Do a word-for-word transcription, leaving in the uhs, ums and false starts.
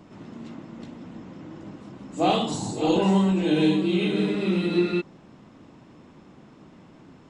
فاخرج